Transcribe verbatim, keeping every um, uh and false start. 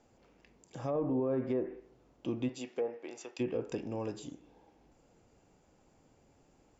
How Do I get to DigiPen Institute of Technology